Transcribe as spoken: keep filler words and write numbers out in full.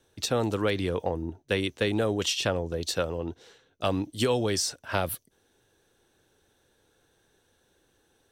turn the radio on. They they know which channel they turn on. Um, you always have